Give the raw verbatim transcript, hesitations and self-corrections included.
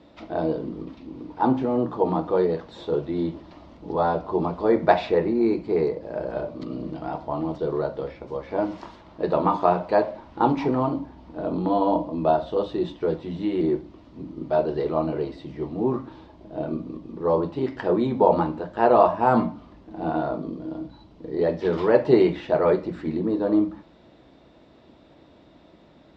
همچنان کمک‌های اقتصادی و کمک‌های بشری که افغان‌ها ضرورت داشته باشند ادامه خواهد کرد. همچنان ما بر اساس استراتژی بعد از اعلان رئیس جمهور رابطه قوی با منطقه را هم یک ضرورت شرایط فعلی می‌دانیم.